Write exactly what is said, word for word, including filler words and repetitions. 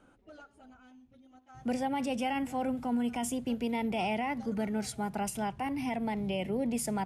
Bersama jajaran Forum Komunikasi Pimpinan Daerah, Gubernur Sumatera Selatan Herman Deru di Sumatera